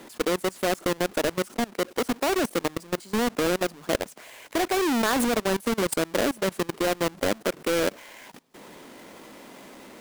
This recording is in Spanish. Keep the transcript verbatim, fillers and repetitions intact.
experiencias feas con una pareja es como que pues todos tenemos muchísimo peor en las mujeres. Creo que hay más vergüenza en los hombres, definitivamente, porque